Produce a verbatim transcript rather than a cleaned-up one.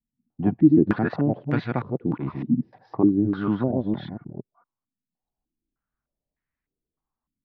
Depuis cette rencontre passe-partout, les fils causaient souvent ensemble.